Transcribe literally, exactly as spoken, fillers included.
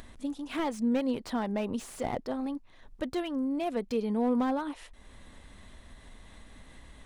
Thinking has many a time made me sad, darling, but doing never did in all my life.